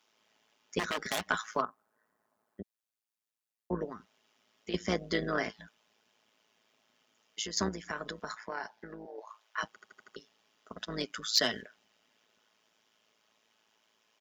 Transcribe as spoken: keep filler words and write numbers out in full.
des regrets parfois, au loin, des fêtes de Noël. Je sens des fardeaux parfois lourds à porter quand on est tout seul.